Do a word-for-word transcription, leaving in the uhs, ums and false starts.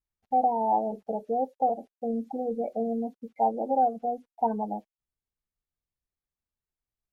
Esperada del propio autor, se incluye en el musical de Broadway "Camelot".